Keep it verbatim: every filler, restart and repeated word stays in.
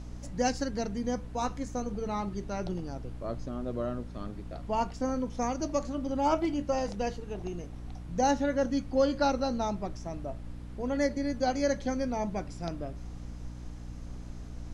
दहशतगर्दी ने पाकिस्तान को बदनाम किया है दुनिया ते पाकिस्तान का बड़ा नुकसान किया पाकिस्तान का नुकसान तो पाकिस्तान बदनाम भी किया है इस दहशतगर्दी ने दहशतगर्दी कोई करदा नाम पाकिस्तान का उन्होंने इतनी दाड़ियां रखिया उनके नाम पाकिस्तान का